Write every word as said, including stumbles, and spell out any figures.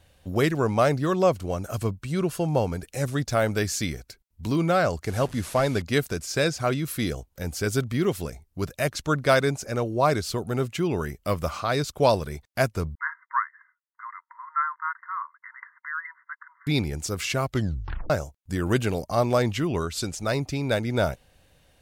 Way to remind your loved one of a beautiful moment every time they see it. Blue Nile can help you find the gift that says how you feel and says it beautifully, with expert guidance and a wide assortment of jewelry of the highest quality at the best price. Go to Blue Nile dot com and experience the convenience of shopping Blue Nile, the original online jeweler since nineteen ninety-nine.